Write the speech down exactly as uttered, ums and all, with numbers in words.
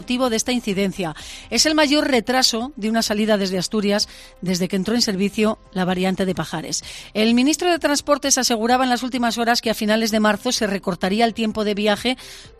de esta incidencia. Es el mayor retraso de una salida desde Asturias desde que entró en servicio la variante de Pajares. El ministro de Transportes aseguraba en las últimas horas que a finales de marzo se recortaría el tiempo de viaje